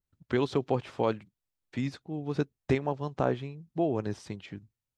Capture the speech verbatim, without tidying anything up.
pelo seu portfólio físico, você tem uma vantagem boa nesse sentido.